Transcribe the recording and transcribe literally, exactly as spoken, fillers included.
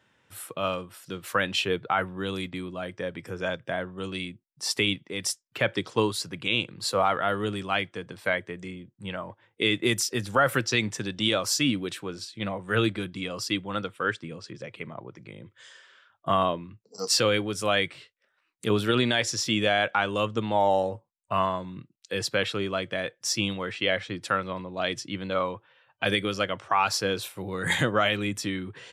of the friendship. I really do like that because that that really stayed it's kept it close to the game. So I, I really like that the fact that the you know it, it's it's referencing to the D L C, which was you know a really good D L C, one of the first D L Cs that came out with the game. Um, so it was like it was really nice to see that. I love them all, um, especially like that scene where she actually turns on the lights, even though I think it was like a process for Riley to